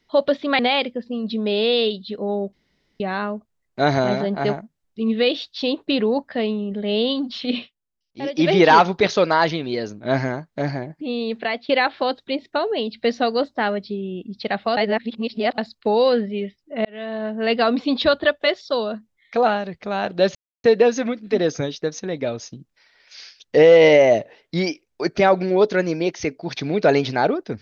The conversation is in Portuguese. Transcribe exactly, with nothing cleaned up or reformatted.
roupa assim mais genérica, assim, de maid ou social. Mas Aham, antes eu aham. investia em peruca, em lente. E, Era e virava divertido. o personagem mesmo. Aham, aham. E pra tirar foto principalmente. O pessoal gostava de, de tirar foto, mas as poses. Era legal, me senti outra pessoa. Claro, claro. Deve ser, deve ser muito interessante, deve ser legal, sim. É, e tem algum outro anime que você curte muito, além de Naruto?